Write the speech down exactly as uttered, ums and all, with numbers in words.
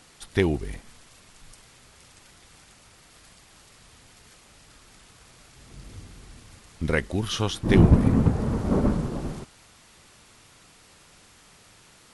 T V. Recursos T V.